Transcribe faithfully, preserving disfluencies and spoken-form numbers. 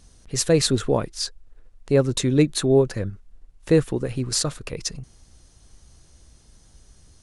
His face was white. The other two leaped toward him, fearful that he was suffocating.